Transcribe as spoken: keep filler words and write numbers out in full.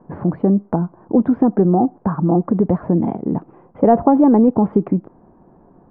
ne fonctionne pas, ou tout simplement par manque de personnel. C'est la troisième année consécutive